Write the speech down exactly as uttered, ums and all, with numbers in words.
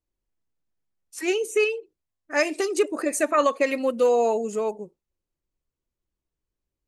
Sim, sim. Eu entendi por que que você falou que ele mudou o jogo.